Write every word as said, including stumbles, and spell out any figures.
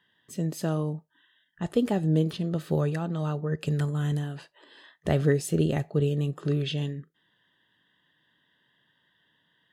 And so I think I've mentioned before, y'all know I work in the line of diversity, equity, and inclusion.